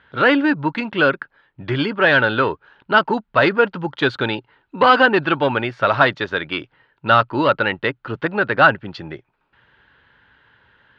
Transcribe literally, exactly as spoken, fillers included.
Railway booking clerk Delhi ప్రయాణంలో నాకు పై berth book చేసుకుని బాగా నిద్రపోమని సలహా ఇచ్చేసరికి నాకు అతనంటే కృతజ్ఞతగా అనిపించింది.